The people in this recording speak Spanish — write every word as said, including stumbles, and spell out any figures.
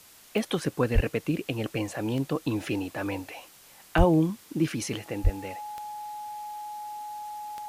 Esto se puede repetir en el pensamiento infinitamente, aún difíciles de entender.